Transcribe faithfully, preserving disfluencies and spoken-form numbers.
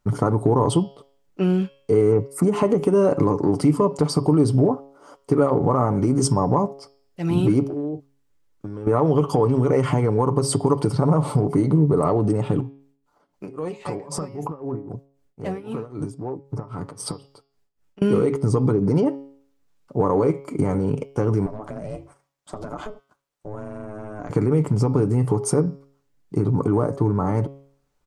بتلعبي كورة أقصد. امم. آه، في حاجة كده ل- لطيفة بتحصل كل أسبوع، بتبقى عبارة عن ليديز مع بعض، تمام. بيبقوا بيلعبوا من غير قوانين من غير أي حاجة، مجرد بس كورة بتترمى وبيجروا بيلعبوا، الدنيا حلوة. إيه دي رأيك؟ حاجة هو أصلا كويسة. بكرة أول يوم، يعني بكرة تمام. ده الأسبوع بتاعها كستارت. إيه امم. رأيك نظبط الدنيا ورواك، يعني تاخدي الموضوع كده إيه، صلي راحة، وأكلمك نظبط الدنيا في واتساب، الم- الوقت والميعاد.